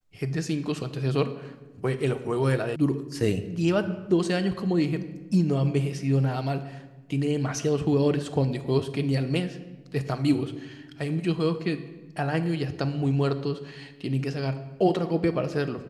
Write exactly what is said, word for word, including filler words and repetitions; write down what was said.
G T cinco, su antecesor, fue el juego de la de duro. Sí. Lleva doce años, como dije, y no ha envejecido nada mal. Tiene demasiados jugadores con juegos que ni al mes están vivos. Hay muchos juegos que al año ya están muy muertos, tienen que sacar otra copia para hacerlo.